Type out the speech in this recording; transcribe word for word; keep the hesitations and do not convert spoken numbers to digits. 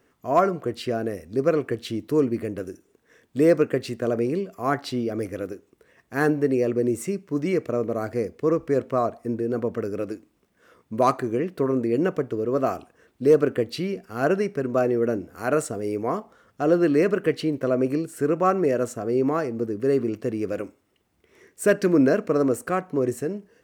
ஆளும் கட்சியான லிபரல் கட்சி தோல்வி கண்டது. லேபர் கட்சி தலைமையில் ஆட்சி அமைகிறது. ஆந்தனி அல்பனீசி புதிய பிரதமராக பொறுப்பேற்பார் என்று நம்பப்படுகிறது. வாக்குகள் தொடர்ந்து எண்ணப்பட்டு வருவதால் லேபர் கட்சி அறுதி பெரும்பான்மையுடன் அரசு அமையுமா அல்லது லேபர் கட்சியின் தலைமையில் சிறுபான்மை அரசு அமையுமா என்பது விரைவில் தெரிய வரும். சற்று முன்னர் பிரதமர் ஸ்காட் மோரிசன்